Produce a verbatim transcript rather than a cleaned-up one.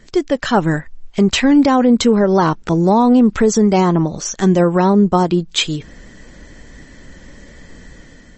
lifted the cover and turned out into her lap the long-imprisoned animals and their round-bodied chief.